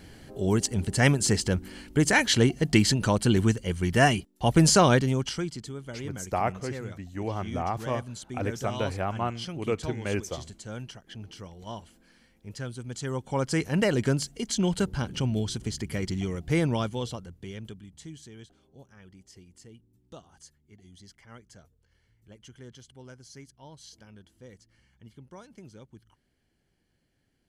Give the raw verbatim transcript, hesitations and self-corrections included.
or its infotainment system, but it's actually a decent car to live with every day. Hop inside and you're treated to a very American interior. Wie Johann Lafer, Alexander Herrmann oder Tim Melzer. To turn traction control off. In terms of material quality and elegance, it's not a patch on more sophisticated European rivals like the B M W two Series or Audi T T, but it oozes character. Electrically adjustable leather seats are standard fit, and you can brighten things up with